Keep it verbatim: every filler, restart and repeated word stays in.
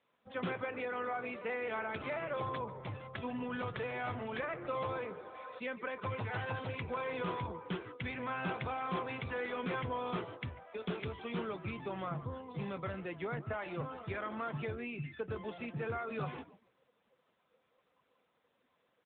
Yo me perdieron, lo avisé, ahora quiero tu mulo de amuleto, y siempre colgada en mi cuello, firmada bajo mi sello, mi amor. Yo, yo soy un loquito más, si me prende yo estallo, y ahora más que vi que te pusiste labios.